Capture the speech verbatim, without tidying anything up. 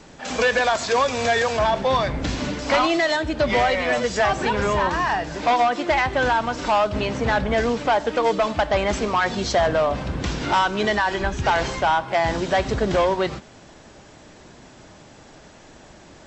Revelasyon ngayong hapon. Kanina lang, Tito Boy, yes. We were in the dressing room. Sad. Oo, Tita Ethel Ramos called me and sinabi niya, Rufa, totoo bang patay na si Marky Shelo? Um, yun nanalo ng Starstruck, and we'd like to condole with